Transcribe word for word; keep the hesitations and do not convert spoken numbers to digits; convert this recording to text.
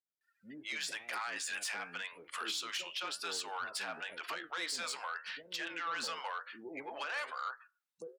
use the guise that it's happening for social justice, or it's happening to fight racism or genderism or whatever,